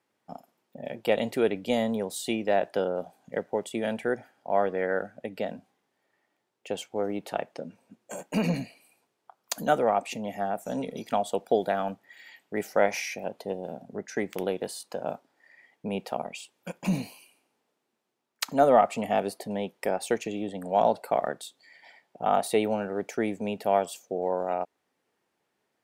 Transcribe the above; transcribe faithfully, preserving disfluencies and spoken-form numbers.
uh, get into it again, you'll see that the airports you entered are there again, just where you typed them. Another option you have, and you can also pull down refresh uh, to retrieve the latest uh, M E T A Rs. Another option you have is to make uh, searches using wildcards. Uh, say you wanted to retrieve M E T A Rs for uh,